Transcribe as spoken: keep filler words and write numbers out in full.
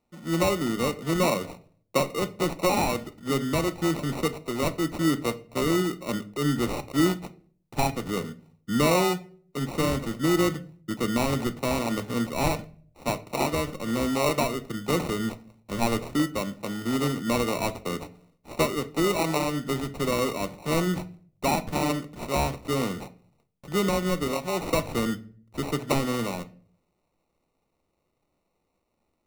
You might need it, who knows? But if for God, your meditation sits directly to you for free and indiscreet pathogen. No insurance is needed. You can manage your plan on the Hinge app, track progress, and learn more about your conditions and how to treat them from leading medical experts. Start your free online visit today at hinge.com slash James. Could you imagine that there's a whole section just explaining that?